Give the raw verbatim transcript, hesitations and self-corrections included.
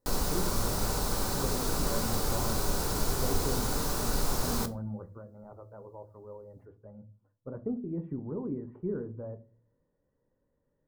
More and more threatening. I thought that was also really interesting. But I think the issue really is here is that